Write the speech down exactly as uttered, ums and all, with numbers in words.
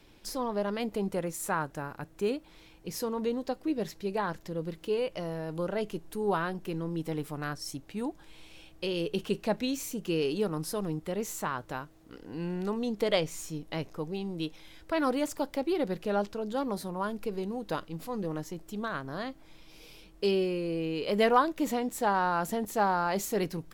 Sono veramente interessata a te e sono venuta qui per spiegartelo, perché eh, vorrei che tu anche non mi telefonassi più e, e che capissi che io non sono interessata, non mi interessi, ecco. Quindi poi non riesco a capire perché l'altro giorno sono anche venuta, in fondo è una settimana, eh, e, ed ero anche senza, senza essere truccata.